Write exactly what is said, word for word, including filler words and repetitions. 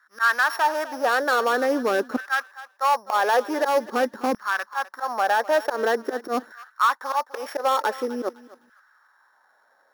नानासाहेब या नावानंही ओळखतात तो बालाजीराव भट हो भारतातलं मराठा साम्राज्याचं आठवा पेशवा आशिल्लो.